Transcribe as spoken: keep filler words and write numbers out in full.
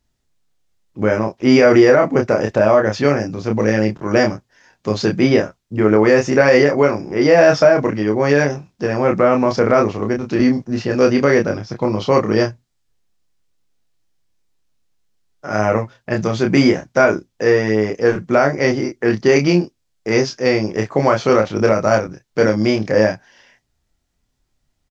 Bueno, y Gabriela pues está, está de vacaciones, entonces por ella no hay problema. Entonces, pilla, yo le voy a decir a ella, bueno, ella ya sabe porque yo con ella tenemos el plan no hace rato, solo que te estoy diciendo a ti para que te estés con nosotros, ¿ya? Claro, entonces pilla, tal, eh, el plan, es, el check-in es, en, es como a eso de las tres de la tarde, pero en Minca ya.